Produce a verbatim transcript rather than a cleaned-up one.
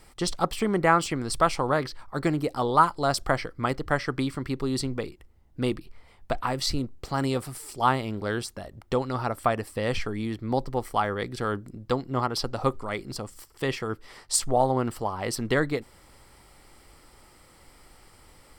just upstream and downstream of the special regs are going to get a lot less pressure. Might the pressure be from people using bait? Maybe. But I've seen plenty of fly anglers that don't know how to fight a fish or use multiple fly rigs or don't know how to set the hook right, and so fish are swallowing flies, and they're getting